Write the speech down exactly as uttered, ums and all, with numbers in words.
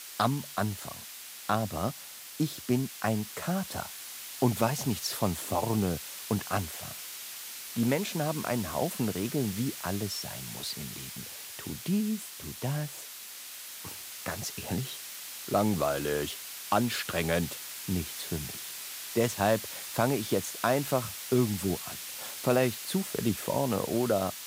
Am Anfang. Aber ich bin ein Kater und weiß nichts von vorne und Anfang. Die Menschen haben einen Haufen Regeln, wie alles sein muss im Leben. Tu dies, tu das. Ganz ehrlich? Langweilig, anstrengend, nichts für mich. Deshalb fange ich jetzt einfach irgendwo an. Vielleicht zufällig vorne oder